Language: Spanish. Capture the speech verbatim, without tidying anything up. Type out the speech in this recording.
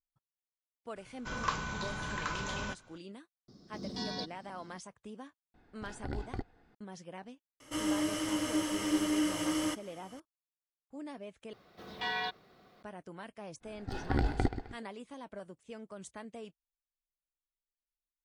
Por ejemplo, voz femenina o masculina, aterciopelada o más activa, más aguda, más grave, más más acelerado. Una vez que para tu marca esté en tus manos, analiza la producción constante y